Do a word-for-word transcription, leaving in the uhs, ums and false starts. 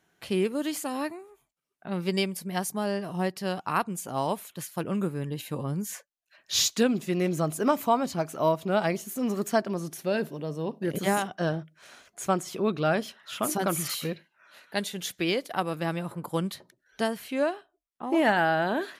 Okay, würde ich sagen. Wir nehmen zum ersten Mal heute abends auf. Das ist voll ungewöhnlich für uns. Stimmt, wir nehmen sonst immer vormittags auf, ne? Eigentlich ist unsere Zeit immer so zwölf oder so. Jetzt ja. ist äh, zwanzig Uhr gleich. Schon zwanzig, ganz schön spät. Ganz schön spät, aber wir haben ja auch einen Grund dafür. Auch. Ja.